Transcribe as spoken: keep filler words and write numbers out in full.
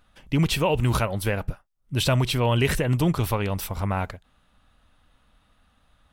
die moet je wel opnieuw gaan ontwerpen. Dus daar moet je wel een lichte en een donkere variant van gaan maken.